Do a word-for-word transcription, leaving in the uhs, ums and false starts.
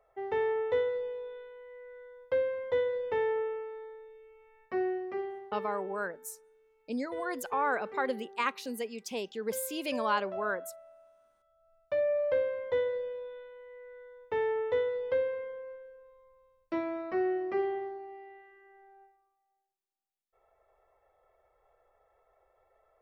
Of our words. And your words are a part of the actions that you take. You're receiving a lot of words.